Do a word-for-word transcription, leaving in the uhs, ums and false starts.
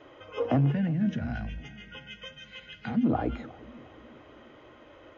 and very agile. Unlike